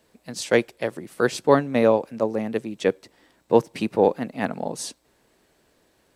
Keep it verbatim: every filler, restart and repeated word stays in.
and strike every firstborn male in the land of Egypt, both people and animals.